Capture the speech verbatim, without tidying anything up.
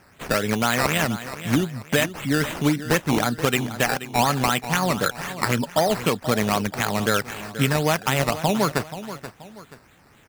starting at nine a.m. You bet your sweet biffy I'm putting that on my calendar. I am also putting on the calendar, you know what, I have a homework